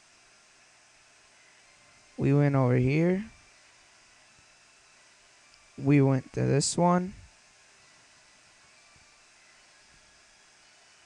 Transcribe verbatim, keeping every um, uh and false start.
We went over here. We went to this one.